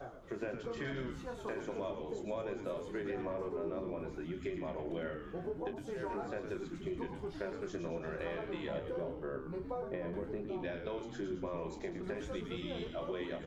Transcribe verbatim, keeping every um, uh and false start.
present two potential models. One is the Australian model, and another one is the U K model, where there's incentives between the transmission owner and the uh, developer. And we're thinking that those two models can potentially be a way of